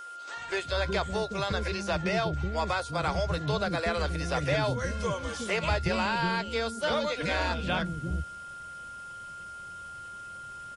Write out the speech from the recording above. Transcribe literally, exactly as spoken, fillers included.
Vejo daqui a pouco lá na Vila Isabel. Um abraço para a Rombra e toda a galera da Vila Isabel. Seba de lá que eu sou de cá. Já